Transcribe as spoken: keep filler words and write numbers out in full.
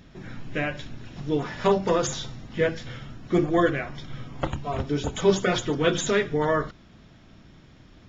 that will help us get good word out. Uh, there's a Toastmaster website where our